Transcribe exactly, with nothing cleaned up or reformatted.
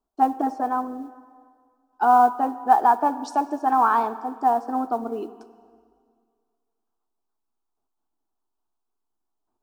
تالتة ثانوي. اه تالت لا لا تالت مش تالتة ثانوي عام، تالتة ثانوي تمريض.